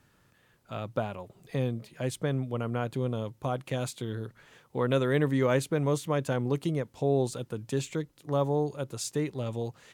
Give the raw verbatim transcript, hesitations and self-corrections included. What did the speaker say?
uh, battle. And I spend, when I'm not doing a podcast or, or another interview, I spend most of my time looking at polls at the district level, at the state level,